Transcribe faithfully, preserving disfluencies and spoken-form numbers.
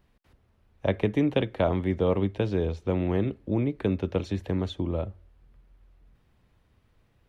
Aquest intercanvi d'òrbites és, de moment, únic en tot el sistema solar.